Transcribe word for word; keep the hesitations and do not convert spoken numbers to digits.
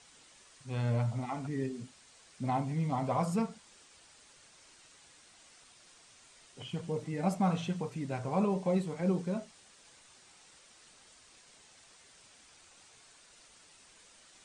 آه، من عندي من عند مين؟ من عند عزة. الشيخ وفيه، انا اسمع عن الشيخ وفيه ده، طب هل هو كويس وحلو وكده؟